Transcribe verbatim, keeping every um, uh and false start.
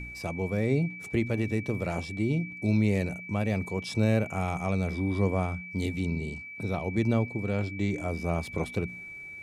Sabovej. V prípade tejto vraždy umie Marian Kočner a Alena Žúžová nevinní za objednávku vraždy a za sprostredkovanie.